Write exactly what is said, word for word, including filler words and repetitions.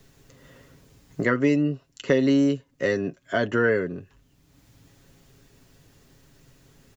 Gavyn Kaye and Ardeth